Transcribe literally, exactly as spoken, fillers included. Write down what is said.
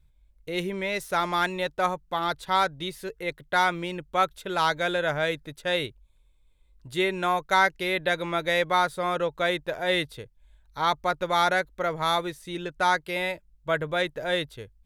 एहिमे सामान्यतः पाछाँ दिस एकटा मीनपक्ष लागल रहैत छै, जे नौकाके डगमगयबासँ रोकैत अछि आ पतवारक प्रभावशीलताकेँ बढ़बैत अछि।